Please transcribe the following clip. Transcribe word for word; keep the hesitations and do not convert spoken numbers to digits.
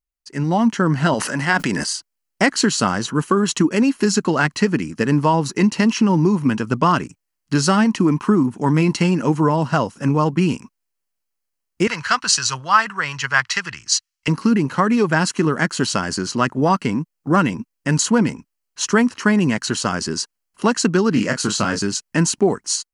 in long-term health and happiness. Exercise refers to any physical activity that involves intentional movement of the body, designed to improve or maintain overall health and well-being. It encompasses a wide range of activities, including cardiovascular exercises like walking, running, and swimming, strength training exercises, flexibility exercises, and sports.